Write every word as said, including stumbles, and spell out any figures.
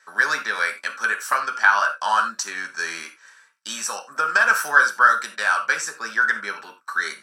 really doing and put it from the palette onto the easel. The metaphor is broken down. Basically, you're going to be able to create